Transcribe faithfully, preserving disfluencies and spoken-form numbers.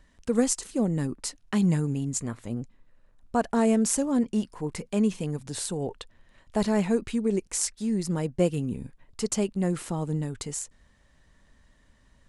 The rest of your note I know means nothing, but I am so unequal to anything of the sort that I hope you will excuse my begging you to take no farther notice.